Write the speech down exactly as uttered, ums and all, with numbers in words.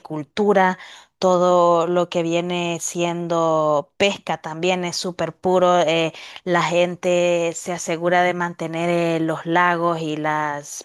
cultura, todo lo que viene siendo pesca también es súper puro. Eh, la gente se asegura de mantener eh, los lagos y las